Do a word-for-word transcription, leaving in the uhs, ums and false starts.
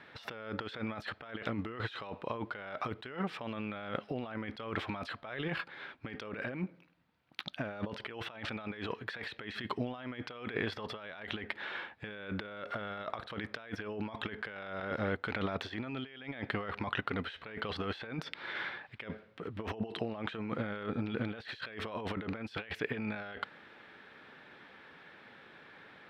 De docent maatschappijleer en burgerschap ook uh, auteur van een uh, online methode voor maatschappijleer, methode M. Uh, wat ik heel fijn vind aan deze, ik zeg specifiek online methode, is dat wij eigenlijk uh, de uh, actualiteit heel makkelijk uh, uh, kunnen laten zien aan de leerlingen en heel erg makkelijk kunnen bespreken als docent. Ik heb bijvoorbeeld onlangs een, uh, een, een les geschreven over de mensenrechten in uh,